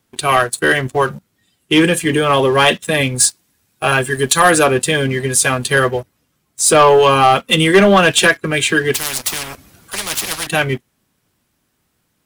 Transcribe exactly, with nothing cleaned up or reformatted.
guitar. It's very important. Even if you're doing all the right things, uh, if your guitar is out of tune, you're going to sound terrible. So, uh, and you're going to want to check to make sure your guitar is in tune pretty much every time you